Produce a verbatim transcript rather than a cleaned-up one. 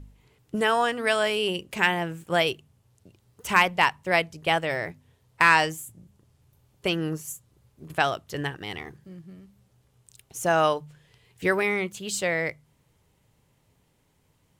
no one really kind of, like, tied that thread together as things developed in that manner. Mm-hmm. So if you're wearing a T-shirt